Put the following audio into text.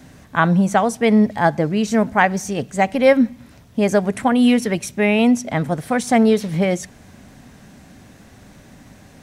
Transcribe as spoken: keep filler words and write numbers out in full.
Um, he's also been uh, the regional privacy executive. He has over twenty years of experience, and for the first ten years of his